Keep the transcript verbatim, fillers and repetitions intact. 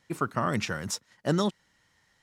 for car insurance, and they'll